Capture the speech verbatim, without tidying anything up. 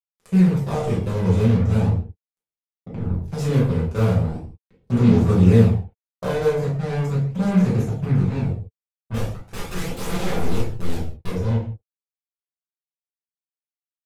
통행을 따로 있다는 거죠. 하시는 거니까 이건 목소리에 빨간색, 파란색, 파란색의 색깔들이 그래서